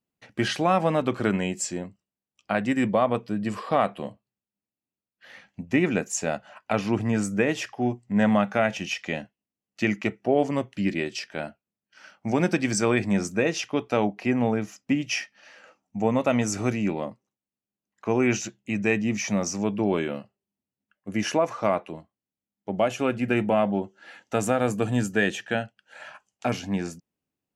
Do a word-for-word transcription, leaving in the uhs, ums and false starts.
Пішла вона до криниці, а дід і баба тоді в хату. Дивляться, аж у гніздечку нема качечки, тільки повно пір'ячка. Вони тоді взяли гніздечко та укинули в піч, воно там і згоріло. Коли ж іде дівчина з водою, війшла в хату, побачила діда й бабу, та зараз до гніздечка, аж гніздечко